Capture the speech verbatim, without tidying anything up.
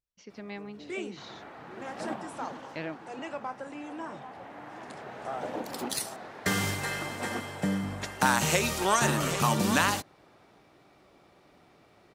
Esse também é muito fixe. Now check this out. Era... That nigga about to leave now. I hate running. I'm not